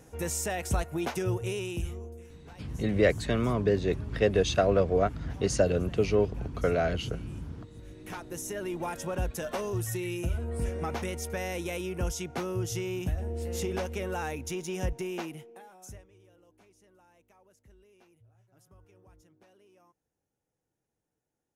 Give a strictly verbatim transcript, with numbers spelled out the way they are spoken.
Il vit actuellement en Belgique, près de Charleroi, et ça donne toujours au collage. The silly watch what up to Uzi. My bitch bad, yeah, you know she bougie. She looking like Gigi Hadid. Send me your location like I was Khalid. I'm smoking, watching Belly on.